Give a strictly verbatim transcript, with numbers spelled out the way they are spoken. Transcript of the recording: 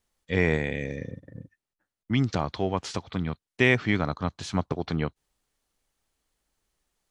えー、ウィンター討伐したことによって、冬がなくなってしまったことによっ